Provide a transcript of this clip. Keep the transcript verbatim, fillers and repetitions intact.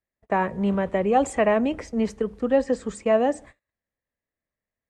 ni materials ceràmics ni estructures associades